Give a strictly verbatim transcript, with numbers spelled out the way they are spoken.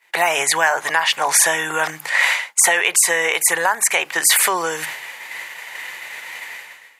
play as well at the National. So um, so it's a it's a landscape that's full of